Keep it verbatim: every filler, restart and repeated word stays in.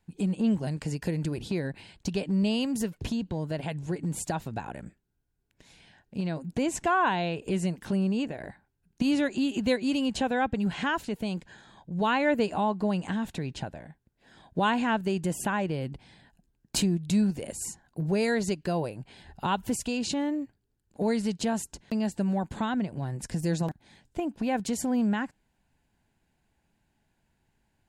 in England, because he couldn't do it here, to get names of people that had written stuff about him. You know, this guy isn't clean either. These are, e- they're eating each other up, and you have to think, why are they all going after each other? Why have they decided to do this? Where is it going? Obfuscation? Or is it just giving us the more prominent ones? Because there's a... Think, we have Ghislaine Max...